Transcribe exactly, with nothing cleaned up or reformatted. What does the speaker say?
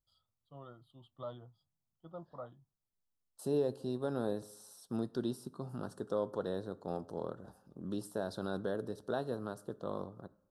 sobre sus playas. ¿Qué tal por ahí? Sí, aquí, bueno, es muy turístico, más que todo por eso, como por vistas, zonas verdes, playas, más que todo.